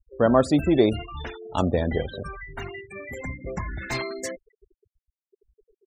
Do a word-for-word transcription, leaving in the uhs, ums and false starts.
For M R C T V, I'm Dan Joseph.